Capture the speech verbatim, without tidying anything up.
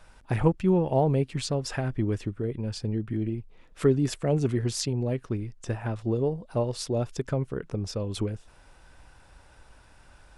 I hope you will all make yourselves happy with your greatness and your beauty, for these friends of yours seem likely to have little else left to comfort themselves with.